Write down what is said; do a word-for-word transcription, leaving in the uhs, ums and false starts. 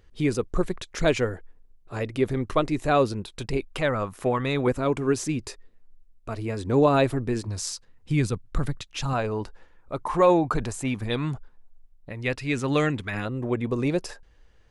He is a perfect treasure. I'd give him twenty thousand to take care of for me without a receipt. But he has no eye for business. He is a perfect child. A crow could deceive him. And yet he is a learned man, would you believe it?